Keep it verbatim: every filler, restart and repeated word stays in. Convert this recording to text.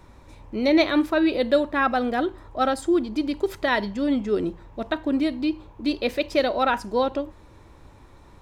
nene am fawi e dow tabal ngal oras uji ɗiɗi kuftadi joni joni o takkodirɗi ɗi e feccere oras goto